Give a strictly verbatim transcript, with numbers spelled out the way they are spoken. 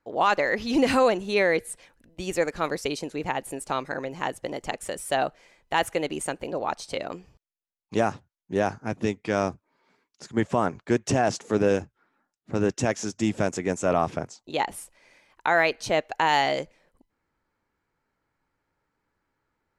water, you know, and here it's, these are the conversations we've had since Tom Herman has been at Texas. So that's going to be something to watch too. Yeah. Yeah. I think uh, it's going to be fun. Good test for the, for the Texas defense against that offense. Yes. All right, Chip. Uh,